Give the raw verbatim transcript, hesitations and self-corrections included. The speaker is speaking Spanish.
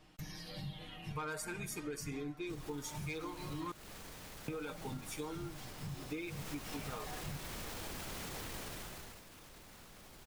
Para ser vicepresidente o consejero no es necesario la condición de diputado.